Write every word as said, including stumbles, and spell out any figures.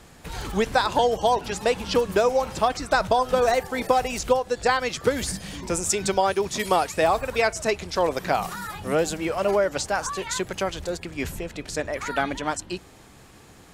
with that whole hog, just making sure no one touches that bongo. Everybody's got the damage boost. Doesn't seem to mind all too much. They are going to be able to take control of the car. For those of you unaware of the stats, Supercharger does give you fifty percent extra damage, and that's equal